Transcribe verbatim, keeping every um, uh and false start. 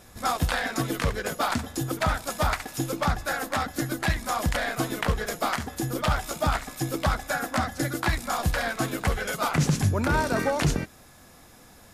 Mouth stand on your boogity box. The box, the box, the box that rocks. Take the big mouth stand on your boogity box. The box, the box, the box that rocks. Take the big mouth stand on your boogity box. One night I walked